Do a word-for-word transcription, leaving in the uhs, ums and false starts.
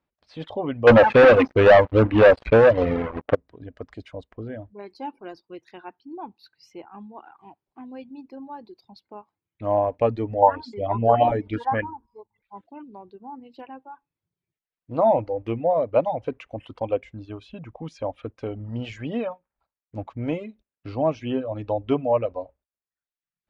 Si je trouve une bonne affaire et qu'il y a un vrai billet à se faire, il n'y a pas de, y a pas de question à se poser, hein. Bah tiens, faut la trouver très rapidement, puisque c'est un mois, un, un mois et demi, deux mois de transport. Non, pas deux mois, Ah, c'est mais un dans deux mois, on mois et est deux déjà là-bas. semaines. En fait. Tu te rends compte, dans deux mois, on est déjà là-bas. Non, dans deux mois, bah non, en fait, tu comptes le temps de la Tunisie aussi, du coup, c'est en fait euh, mi-juillet, hein. Donc mai, juin, juillet, on est dans deux mois là-bas.